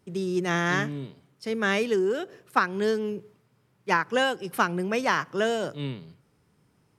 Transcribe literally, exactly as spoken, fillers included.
ดีนะใช่ไหมหรือฝั่งนึงอยากเลิกอีกฝั่งนึงไม่อยากเลิก